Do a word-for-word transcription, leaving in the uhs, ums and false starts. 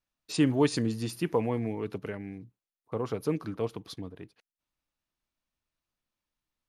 семь-восемь из десяти, по-моему, это прям хорошая оценка для того, чтобы посмотреть.